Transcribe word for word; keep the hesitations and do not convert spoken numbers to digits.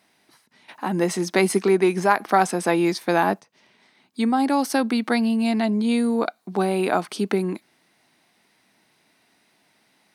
And this is basically the exact process I use for that. You might also be bringing in a new way of keeping